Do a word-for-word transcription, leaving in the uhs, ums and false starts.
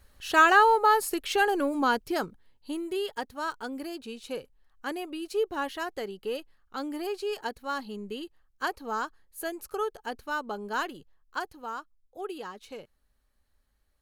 શાળાઓમાં શિક્ષણનું માધ્યમ હિન્દી અથવા અંગ્રેજી છે અને બીજી ભાષા તરીકે અંગ્રેજી અથવા હિન્દી અથવા સંસ્કૃત અથવા બંગાળી અથવા ઉડિયા છે.